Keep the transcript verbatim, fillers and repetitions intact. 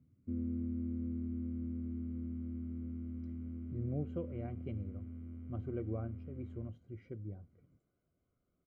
Il muso è anche nero, ma sulle guance vi sono strisce bianche.